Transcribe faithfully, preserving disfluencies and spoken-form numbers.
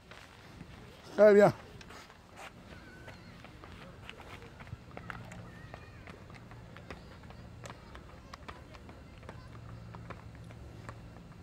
Allez, viens.